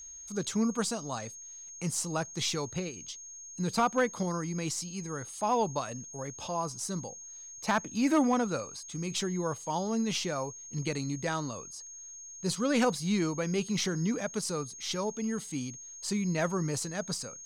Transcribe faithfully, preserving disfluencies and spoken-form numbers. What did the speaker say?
for the two hundred percent Life and select the show page. In the top right corner, you may see either a follow button or a pause symbol. Tap either one of those to make sure you are following the show and getting new downloads. This really helps you by making sure new episodes show up in your feed so you never miss an episode.